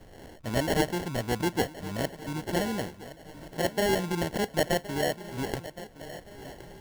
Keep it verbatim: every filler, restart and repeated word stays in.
dengan itu sebagai buku minat di sana. Data yang dimaksud dapat dilihat di atas.